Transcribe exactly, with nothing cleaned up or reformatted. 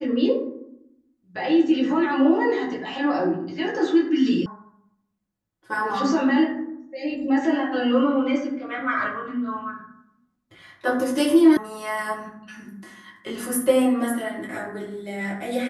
حلوين باي تليفون عموما هتبقى حلوه قوي غير تصوير بالليل. فاهمة خصوصا قصدك. بقى لو مثلا لونه مناسب كمان مع الوان النهار. طب تفتكري يعني آه، الفستان مثلا او ال- اي